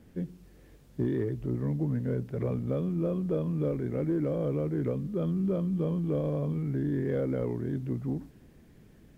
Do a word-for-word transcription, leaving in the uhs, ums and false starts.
E tu non cominci a la la la la la la la la la la la la la la la la la la la